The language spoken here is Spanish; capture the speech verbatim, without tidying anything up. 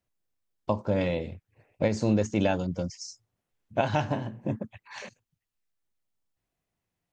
Ok, es un destilado entonces.